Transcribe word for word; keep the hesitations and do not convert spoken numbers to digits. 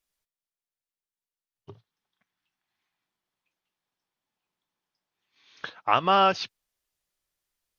아마